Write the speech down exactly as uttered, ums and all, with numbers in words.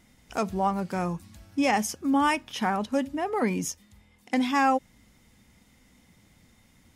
of long ago. Yes, my childhood memories. And how